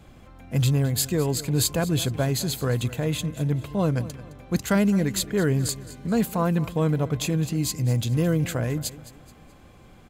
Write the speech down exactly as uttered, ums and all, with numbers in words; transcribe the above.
Engineering skills can establish a basis for education and employment. With training and experience, you may find employment opportunities in engineering trades,